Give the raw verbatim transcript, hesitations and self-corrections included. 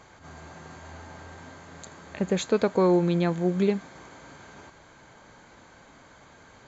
это что такое у меня в угле